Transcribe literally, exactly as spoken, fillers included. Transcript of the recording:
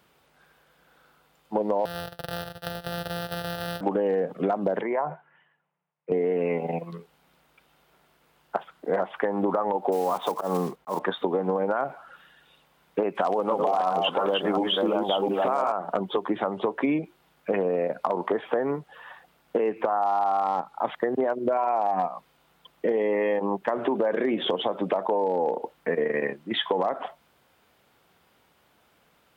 Bueno, gure lan berria, e, az, azken Durangoko azokan aurkeztu genuena, eta, bueno, ba, Euskal Herri guztian gabiltza, antzoki zantzoki, e, aurkezten, eta azkenean da e, kantu berriz osatutako e, disko bat,